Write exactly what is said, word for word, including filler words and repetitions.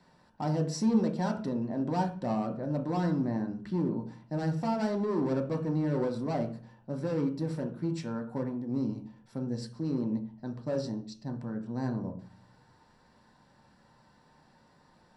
I had seen the captain and Black Dog and the blind man, Pew, and I thought I knew what a buccaneer was like, a very different creature, according to me, from this clean and pleasant-tempered Lanalope.